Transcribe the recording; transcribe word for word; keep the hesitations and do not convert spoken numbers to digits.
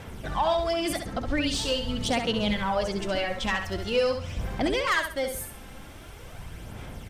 Always appreciate you checking in and always enjoy our chats with you. And I'm going to ask this